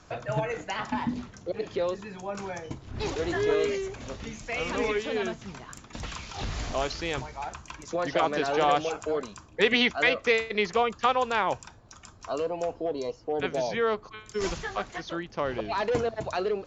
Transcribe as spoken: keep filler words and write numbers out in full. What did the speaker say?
What is that? thirty kills. This is one way. thirty kills. He's saying Oh, I see him. Oh my God. He's one you shot, got man. this, Josh. Maybe he faked it and he's going tunnel now. I lit him on forty, I swear to God. I have zero clue where the fuck this retard is. I didn't let him, I lit him